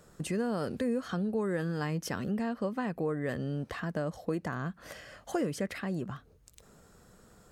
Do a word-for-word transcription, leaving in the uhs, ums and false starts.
我觉得对于韩国人来讲，应该和外国人他的回答会有一些差异吧。